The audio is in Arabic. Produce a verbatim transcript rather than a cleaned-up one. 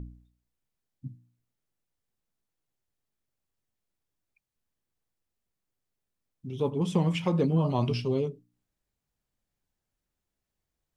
بالظبط. بص، هو مفيش حد عموما ما عندوش هوايه.